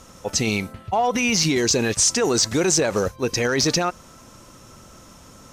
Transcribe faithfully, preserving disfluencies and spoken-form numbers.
team all these years, and it's still as good as ever. Letteri's Italian.